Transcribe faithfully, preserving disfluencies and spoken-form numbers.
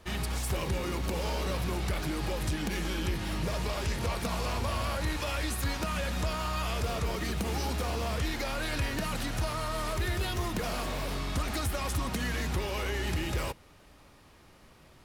С тобою поровну, как любовь делили, на двоих бокалова и воинственная тьма. Дороги путала и горели ярким пламенем угар. Только знал, что ты рекой меня